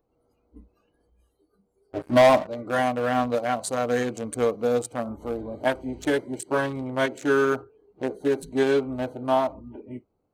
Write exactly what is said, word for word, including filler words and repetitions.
If not, then grind around the outside edge until it does turn freely. After you check your spring, you make sure it fits good, and if not, you